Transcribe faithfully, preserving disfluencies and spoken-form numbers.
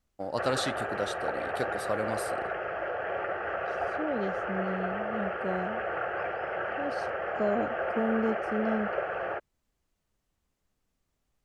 新しい曲出したり結構されます？そうですね。なんか、確か今月なん